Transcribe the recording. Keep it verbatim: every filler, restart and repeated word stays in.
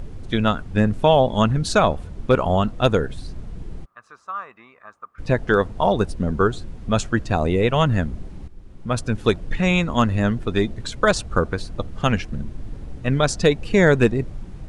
do not then fall on himself, but on others. And society, as the protector of all its members, must retaliate on him, must inflict pain on him for the express purpose of punishment, and must take care that it